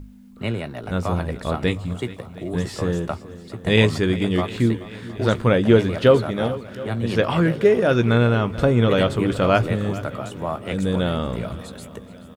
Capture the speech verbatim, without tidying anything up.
Neljännellä kahdeksan, oh, thank you. Sitten kuusitoista, sitten kolmekymmentäkaksi, because I put at you as a joke, you know? And she's like, oh, you're gay? I was like, no, no, no, I'm playing, you know, like, I was so we started laughing. And then, um,